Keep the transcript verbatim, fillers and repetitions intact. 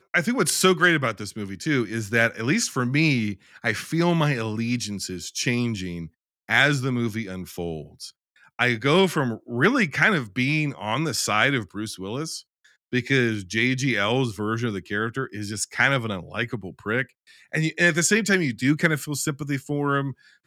I think what's so great about this movie too is that, at least for me, I feel my allegiances changing as the movie unfolds. I go from really kind of being on the side of Bruce Willis because J G L's version of the character is just kind of an unlikable prick. And, you, and at the same time, you do kind of feel sympathy for him